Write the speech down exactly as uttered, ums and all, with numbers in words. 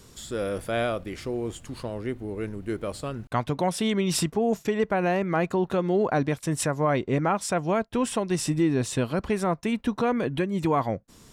faire des choses, tout changer pour une ou deux personnes. Quant aux conseillers municipaux, Philippe Alain, Michael Comeau, Albertine Savoie et Émard Savoie, tous ont décidé de se représenter, tout comme Denis Doiron.